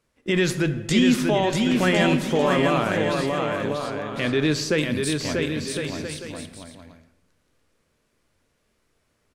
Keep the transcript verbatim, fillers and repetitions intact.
It is the default plan for our lives, and it is Satan's plan.